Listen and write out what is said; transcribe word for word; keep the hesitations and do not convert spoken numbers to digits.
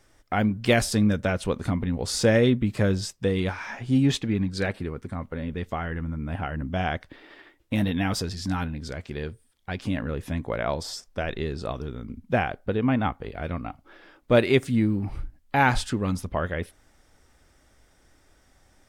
I'm guessing that that's what the company will say, because they he used to be an executive with the company. They fired him and then they hired him back. And it now says he's not an executive. I can't really think what else that is other than that, but it might not be. I don't know. But if you asked who runs the park, I